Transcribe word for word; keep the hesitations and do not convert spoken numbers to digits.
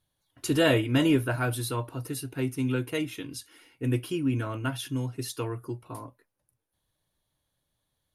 Today, many of the houses are participating locations in the Keweenaw National Historical Park.